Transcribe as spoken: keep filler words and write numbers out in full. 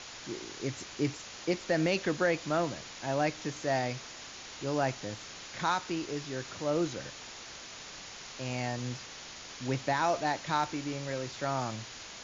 it's it's it's the make or break moment. I like to say, you'll like this, copy is your closer. And without that copy being really strong,